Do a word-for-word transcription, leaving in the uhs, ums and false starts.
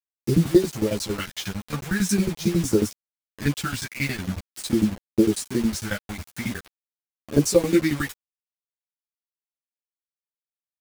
in his resurrection, the risen Jesus enters into those things that we fear. And so I'm going to be